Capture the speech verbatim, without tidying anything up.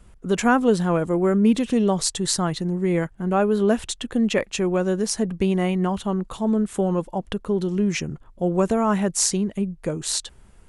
The travellers, however, were immediately lost to sight in the rear, and I was left to conjecture whether this had been a not uncommon form of optical delusion, or whether I had seen a ghost.